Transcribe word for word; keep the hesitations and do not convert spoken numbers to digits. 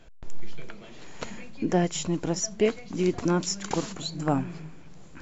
дачный проспект девятнадцать корпус два